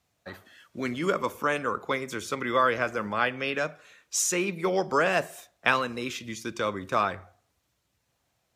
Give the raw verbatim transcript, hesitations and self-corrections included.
When you have a friend or acquaintance or somebody who already has their mind made up, save your breath. Alan Nation used to tell me, Ty,